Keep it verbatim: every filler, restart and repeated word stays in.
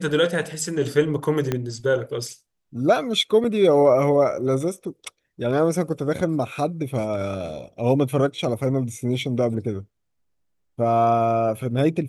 انت دلوقتي هتحس ان الفيلم كوميدي بالنسبه لك اصلا. لا مش كوميدي، هو هو لذته. يعني انا مثلا كنت داخل مع حد، ف هو ما اتفرجش على فاينل ديستنيشن ده قبل كده. ف في نهايه